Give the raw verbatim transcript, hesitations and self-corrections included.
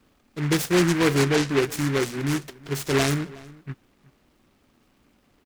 In this way he was able to achieve a unique crystalline